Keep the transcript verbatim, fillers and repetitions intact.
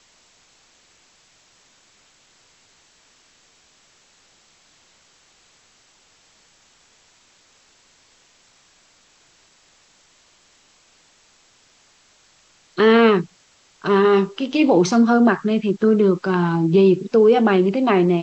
À, à cái cái vụ xông hơi mặt này thì tôi được à, dì của tôi á, bày như thế này nè.